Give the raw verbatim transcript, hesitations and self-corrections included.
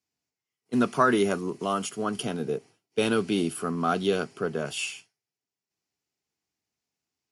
In the party had launched one candidate, Bano B from Madhya Pradesh.